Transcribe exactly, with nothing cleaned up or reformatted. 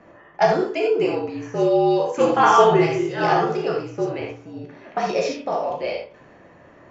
I don't think they will be so so so messy. I don't think it will be so messy but he actually thought of that